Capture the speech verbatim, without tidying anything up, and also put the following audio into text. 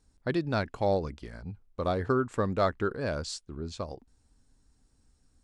I did not call again, but I heard from Doctor S the result.